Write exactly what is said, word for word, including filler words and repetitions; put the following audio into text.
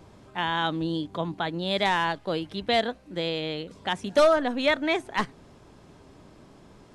a mi compañera coequiper de casi todos los viernes, a